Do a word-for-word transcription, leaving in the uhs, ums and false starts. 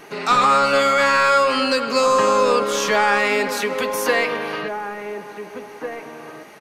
All around the globe, trying to protect